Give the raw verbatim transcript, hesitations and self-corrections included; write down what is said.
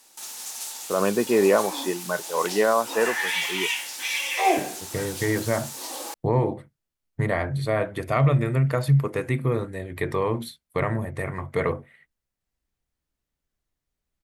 Solamente que, digamos, si el marcador llegaba a cero, pues moría. Ok, ok, o sea, wow. Mira, o sea, yo estaba planteando el caso hipotético donde en el que todos fuéramos eternos, pero